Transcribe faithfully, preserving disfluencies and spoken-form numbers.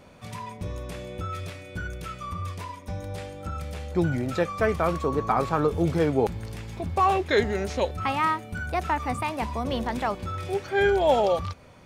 用原隻雞蛋做嘅蛋沙律 OK 喎，個包都幾軟熟。係啊，一百 percent 日本麵粉做 OK 喎。